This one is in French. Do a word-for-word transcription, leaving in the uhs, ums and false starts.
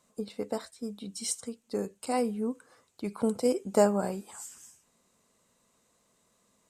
Il fait partie du district de Kaʻiu du comté d'Hawaii.